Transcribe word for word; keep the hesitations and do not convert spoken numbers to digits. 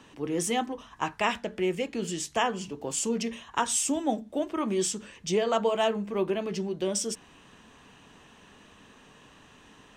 Por exemplo, a carta prevê que os estados do COSUD assumam o compromisso de elaborar um programa de mudanças